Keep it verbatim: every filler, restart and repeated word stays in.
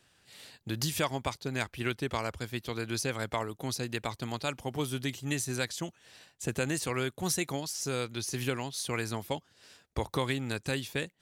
de différents partenaires pilotés par la préfecture des Deux-Sèvres et par le conseil départemental proposent de décliner ces actions cette année sur les conséquences de ces violences sur les enfants. Pour Corinne Taillefer,